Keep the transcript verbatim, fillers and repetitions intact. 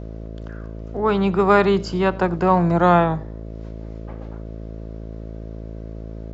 ой не говорите я тогда умираю